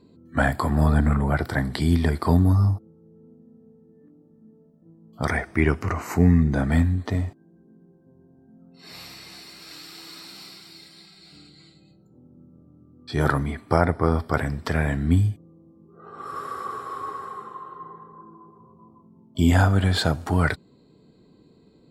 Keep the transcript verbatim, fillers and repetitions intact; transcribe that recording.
Me acomodo en un lugar tranquilo y cómodo. Respiro profundamente. Cierro mis párpados para entrar en mí. Y abro esa puerta